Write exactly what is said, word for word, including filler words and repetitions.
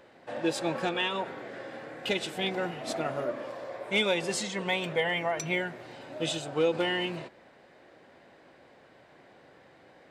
This is going to come out, catch your finger, it's going to hurt. Anyways, this is your main bearing right here. This is the wheel bearing.